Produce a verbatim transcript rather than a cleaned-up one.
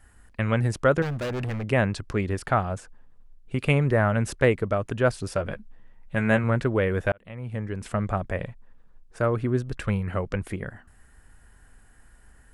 And when his brother invited him again to plead his cause, he came down and spake about the justice of it, and then went away without any hindrance from Pompey. So he was between hope and fear.